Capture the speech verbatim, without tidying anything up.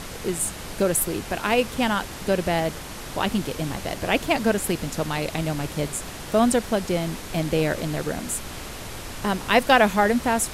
is go to sleep. But I cannot go to bed. Well, I can get in my bed, but I can't go to sleep until my I know my kids' phones are plugged in and they are in their rooms. Um, I've got a hard and fast